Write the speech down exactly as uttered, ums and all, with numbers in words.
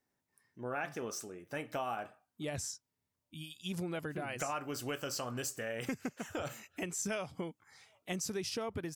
Miraculously. Thank God. Yes. E- evil never dies. God was with us on this day. and so and so they show up at his